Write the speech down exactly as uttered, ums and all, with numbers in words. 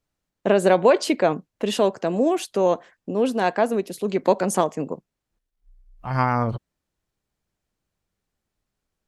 разработчиком пришел к тому, что нужно оказывать услуги по консалтингу? А,